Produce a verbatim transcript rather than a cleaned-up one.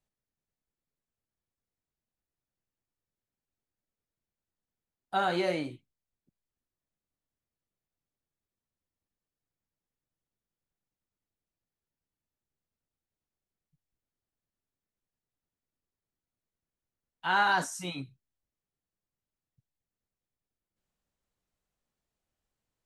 Ah, e aí? Ah, sim.